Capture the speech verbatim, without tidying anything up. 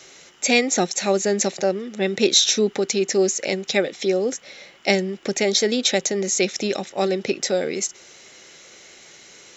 tens of thousands of them rampage through potatoes and carrot fields and potentially threaten the safety of Olympic tourists.